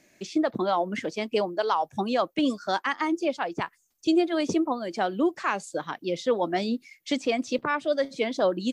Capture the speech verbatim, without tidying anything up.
新的朋友，我们首先给我们的老朋友并和安安介绍一下。今天这位新朋友叫 Lucas 哈，也是我们之前奇葩说的选手李